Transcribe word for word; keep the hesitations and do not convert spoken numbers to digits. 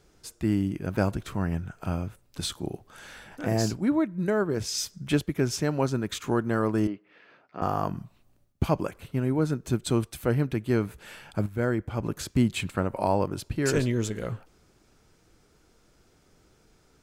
the valedictorian of the school. Nice. And we were nervous just because Sam wasn't extraordinarily um, public. You know, he wasn't, to, so for him to give a very public speech in front of all of his peers. Ten years ago.